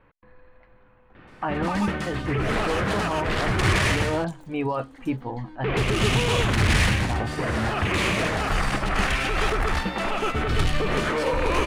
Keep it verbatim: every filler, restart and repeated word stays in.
Ireland is the historical home of the Eora Miwok people, a